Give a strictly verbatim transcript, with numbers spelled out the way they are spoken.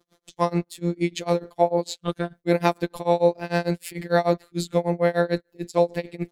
respond to each other calls. Okay. We're gonna have to call and figure out who's going where. It, it's all taking